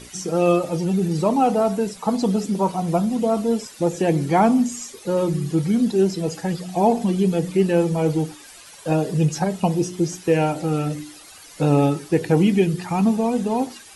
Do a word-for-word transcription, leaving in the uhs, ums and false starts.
äh, also wenn du im Sommer da bist, kommt so ein bisschen drauf an, wann du da bist, was ja ganz äh, berühmt ist, und das kann ich auch nur jedem empfehlen, der mal so äh, in dem Zeitraum ist, bis der, äh, äh, der Caribbean Carnival dort.